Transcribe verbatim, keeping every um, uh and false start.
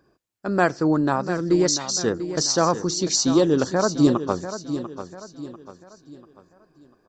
Amer twenneɛeḍ iḍelli aseḥseb, ass-a afus-ik si yal lxir ad d-yenqeb.